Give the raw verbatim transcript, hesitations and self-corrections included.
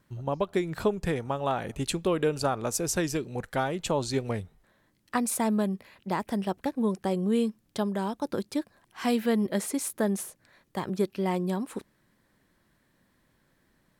mà Bắc Kinh không thể mang lại thì chúng tôi đơn giản là sẽ xây dựng một cái cho riêng mình. Anh Simon đã thành lập các nguồn tài nguyên, trong đó có tổ chức Haven Assistance, tạm dịch là nhóm phục